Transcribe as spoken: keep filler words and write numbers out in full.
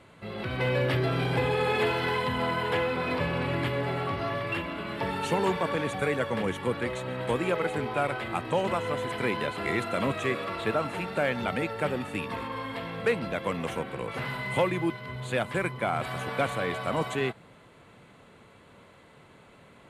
Solo un papel estrella como Scottex podía presentar a todas las estrellas que esta noche se dan cita en la Meca del cine. Venga con nosotros. Hollywood se acerca hasta su casa esta noche